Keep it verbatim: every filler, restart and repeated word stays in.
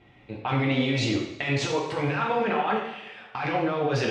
I'm going to use you. And so from that moment on, I don't know, was it